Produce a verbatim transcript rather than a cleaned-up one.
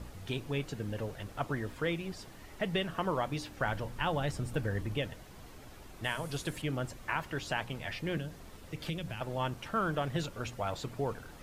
gateway to the Middle and Upper Euphrates, had been Hammurabi's fragile ally since the very beginning. Now, just a few months after sacking Eshnunna, the king of Babylon turned on his erstwhile supporter,